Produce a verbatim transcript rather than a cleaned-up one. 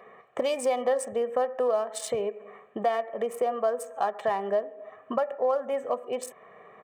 Three genders refer to a shape that resembles a triangle, but all these of its